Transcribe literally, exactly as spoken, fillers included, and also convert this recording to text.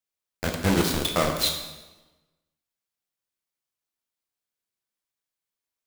and Henderson's Arts.